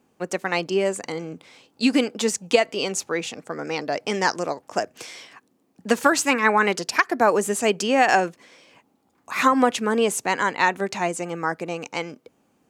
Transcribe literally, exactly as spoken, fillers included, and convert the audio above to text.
with different ideas, and you can just get the inspiration from Amanda in that little clip. The first thing I wanted to talk about was this idea of how much money is spent on advertising and marketing, and